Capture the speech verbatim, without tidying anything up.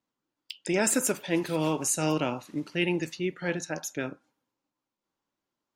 The assets of Pancor were sold off, including the few prototypes built.